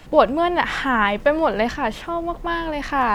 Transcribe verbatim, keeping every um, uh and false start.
ปวดเมื่อยหายไปหมดเลยค่ะชอบมากๆเลยค่ะ